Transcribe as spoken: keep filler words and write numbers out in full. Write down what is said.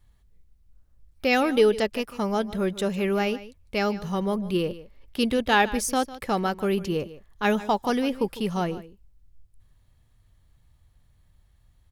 তেওঁৰ দেউতাকে খঙত ধৈৰ্য্য হেৰুৱাই তেওঁক ধমক দিয়ে কিন্তু তাৰ পিছত ক্ষমা কৰি দিয়ে আৰু সকলোৱে সুখী হয়।